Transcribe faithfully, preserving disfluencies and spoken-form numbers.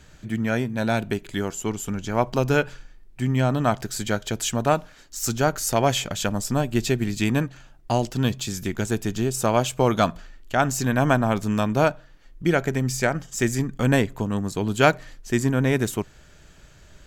dünyayı neler bekliyor sorusunu cevapladı. Dünyanın artık sıcak çatışmadan sıcak savaş aşamasına geçebileceğinin altını çizdi gazeteci Savaş Borgam. Kendisinin hemen ardından da bir akademisyen Sezin Öney konuğumuz olacak. Sezin Öney'e de sor.